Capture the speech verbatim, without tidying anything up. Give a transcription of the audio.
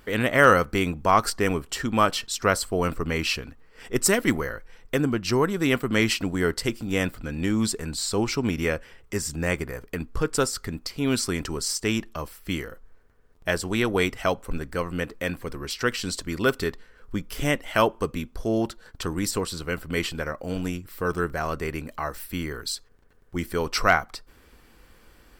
In an era of being boxed in with too much stressful information, it's everywhere, and the majority of the information we are taking in from the news and social media is negative and puts us continuously into a state of fear. As we await help from the government and for the restrictions to be lifted, we can't help but be pulled to resources of information that are only further validating our fears. We feel trapped.